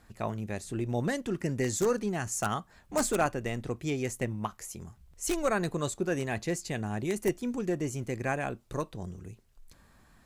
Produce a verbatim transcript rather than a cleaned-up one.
a Universului, momentul când dezordinea sa, măsurată de entropie, este maximă. Singura necunoscută din acest scenariu este timpul de dezintegrare al protonului.